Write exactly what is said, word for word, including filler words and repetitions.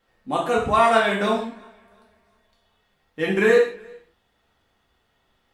மக்கள் போராட வேண்டும் என்று